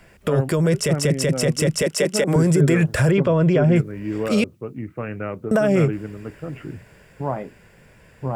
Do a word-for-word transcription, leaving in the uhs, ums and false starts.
Tokyo में चे चे चे चे चे चे चे चे मुंहिंजी दिलि ठरी पवंदी आहे।